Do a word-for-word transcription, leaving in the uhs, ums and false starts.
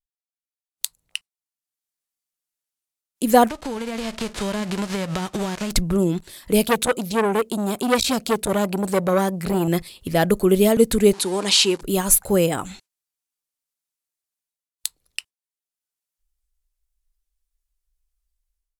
Ithandũkũ rĩrĩa rĩakĩtwo rangi mũthemba wa light blue rĩakĩtwo ithiũrũrĩ inya iria ciakĩtwo rangi mũthemba wa green, ithandũkũ rĩrĩa rĩturĩtwo na shape ya square.